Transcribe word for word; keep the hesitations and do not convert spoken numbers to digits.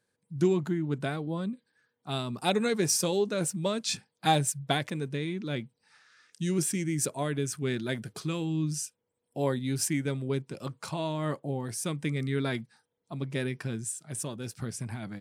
do agree with that one. Um, I don't know if it sold as much as back in the day. Like, you would see these artists with like the clothes, or you see them with a car or something, and you're like, I'm gonna get it because I saw this person have it.